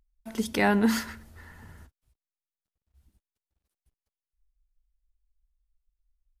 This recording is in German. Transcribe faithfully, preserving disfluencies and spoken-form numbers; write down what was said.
Wirklich gerne.